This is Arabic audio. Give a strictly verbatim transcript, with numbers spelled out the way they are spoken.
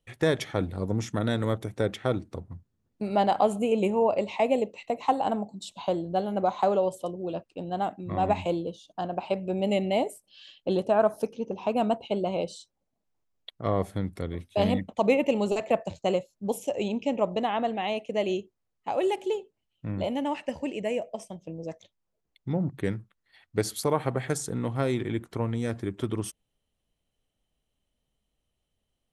تحتاج حل، هذا مش معناه انه ما بتحتاج حل طبعا. ما انا قصدي اللي هو الحاجه اللي بتحتاج حل انا ما كنتش بحل، ده اللي انا بحاول اوصله لك، ان انا ما اه. بحلش. انا بحب من الناس اللي تعرف فكره الحاجه ما تحلهاش. اه فهمت عليك فاهم؟ يعني. طبيعه المذاكره بتختلف. بص يمكن ربنا عمل معايا كده ليه، هقول لك ليه. مم. لان انا واحده خلقي ضيق اصلا في المذاكره. ممكن. بس بصراحة بحس انه هاي الالكترونيات اللي بتدرس